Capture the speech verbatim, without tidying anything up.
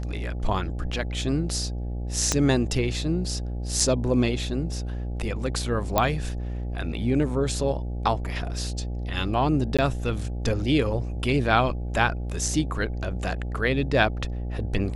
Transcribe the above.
directly upon projections, cementations, sublimations, the elixir of life, and the universal alkahest, and on the death of Delille gave out that the secret of that great adept had been